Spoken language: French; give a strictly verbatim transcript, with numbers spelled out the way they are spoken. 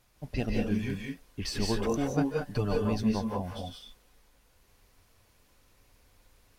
Perdus de vue, ils se retrouvent dans leur maison d'enfance.